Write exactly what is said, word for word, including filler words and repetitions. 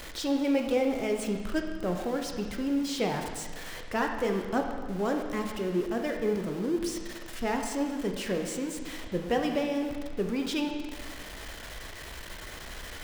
catching him again as he put the horse between the shafts, got them up one after the other into the loops, fastened the traces, the belly band, the breeching,